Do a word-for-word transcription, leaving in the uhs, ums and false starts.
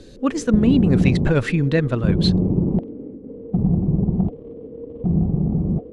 What is the meaning of these perfumed envelopes?